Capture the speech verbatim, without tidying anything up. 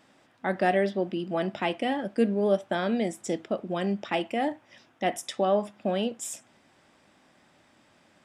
Our gutters will be one pica. A good rule of thumb is to put one pica, that's twelve points,